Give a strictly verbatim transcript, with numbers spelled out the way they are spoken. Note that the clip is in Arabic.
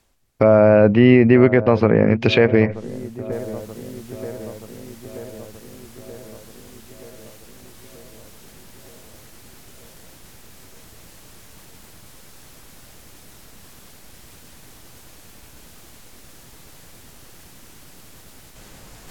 فدي دي وجهة نظري، يعني انت شايف ايه؟